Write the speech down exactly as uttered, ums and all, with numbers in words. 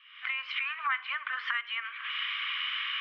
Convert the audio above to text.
Третий фильм «Один плюс один».